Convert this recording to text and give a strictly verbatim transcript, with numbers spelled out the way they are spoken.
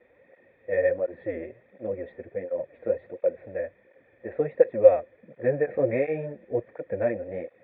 えー、貧しい農業してる国の人たちとかですね。でそういう人たちは全然その原因を作ってないのに